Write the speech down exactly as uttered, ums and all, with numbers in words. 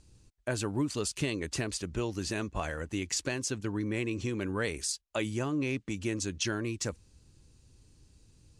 As a ruthless king attempts to build his empire at the expense of the remaining human race, a young ape begins a journey to